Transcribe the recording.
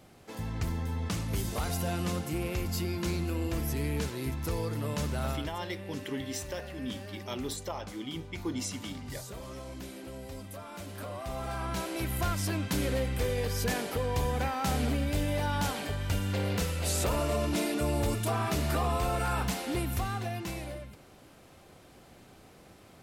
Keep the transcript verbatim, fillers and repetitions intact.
Mi bastano dieci minuti, il ritorno da... La finale contro gli Stati Uniti allo Stadio Olimpico di Siviglia. Solo un minuto ancora mi fa sentire che sei ancora mia. Solo un minuto ancora mi fa venire.